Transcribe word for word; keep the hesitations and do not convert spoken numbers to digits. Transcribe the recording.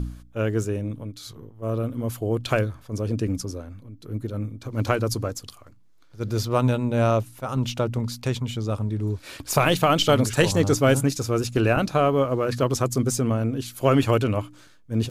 äh, gesehen und war dann immer froh, Teil von solchen Dingen zu sein und irgendwie dann meinen Teil dazu beizutragen. Also das waren dann ja veranstaltungstechnische Sachen, die du... Das war eigentlich Veranstaltungstechnik, das war jetzt nicht das, was ich gelernt habe, aber ich glaube, das hat so ein bisschen mein... Ich freue mich heute noch, wenn ich